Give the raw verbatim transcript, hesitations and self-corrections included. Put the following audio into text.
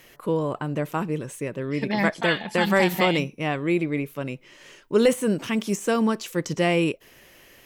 Cool. And they're fabulous. Yeah, they're really, they're, they're, they're, they're very campaign. funny. Yeah, really, really funny. Well, listen, thank you so much for today.